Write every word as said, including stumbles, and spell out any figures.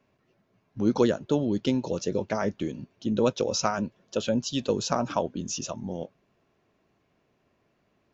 每個人都會經過這個階段，見到一座山，就想知道山後面是什麼